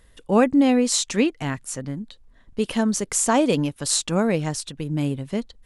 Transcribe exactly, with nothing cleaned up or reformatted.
Ordinary street accident becomes exciting if a story has to be made of it.